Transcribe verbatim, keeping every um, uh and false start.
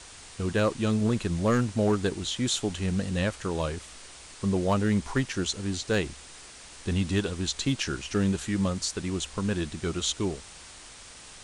No doubt young Lincoln learned more that was useful to him in afterlife from the wandering preachers of his day than he did of his teachers during the few months that he was permitted to go to school.